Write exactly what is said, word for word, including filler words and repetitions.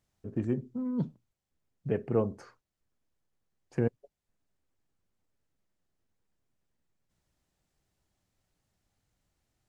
Dice, "Mm, de pronto. Se ve-